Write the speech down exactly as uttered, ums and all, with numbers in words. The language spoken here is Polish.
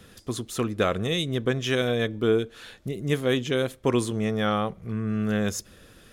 w sposób solidarnie i nie będzie jakby, nie, nie wejdzie w porozumienia z